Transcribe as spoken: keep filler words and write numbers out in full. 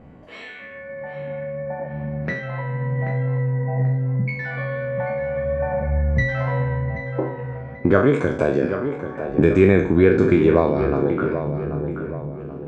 Gabriel Cartaya detiene el cubierto que llevaba a la boca.